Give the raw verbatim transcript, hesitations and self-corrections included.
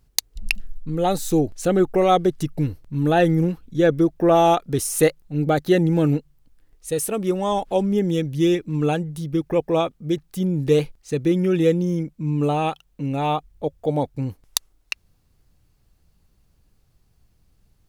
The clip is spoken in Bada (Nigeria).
Mlanso sama iklola betikun mlaenyu ye beklola bese ngbakie nimanu sesran bienwa omiemie bie mlandi beklola betinde sebenyoliani mla nga okomakun.